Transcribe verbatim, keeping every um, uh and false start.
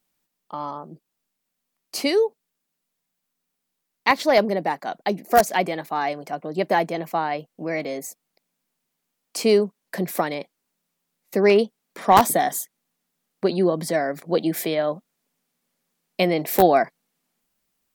Um, two, actually, I'm going to back up. I, first, identify, and we talked about, you have to identify where it is. Two, confront it. Three, process what you observe, what you feel. And then four,